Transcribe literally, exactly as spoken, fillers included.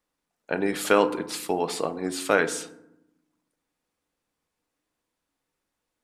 and he felt its force on his face.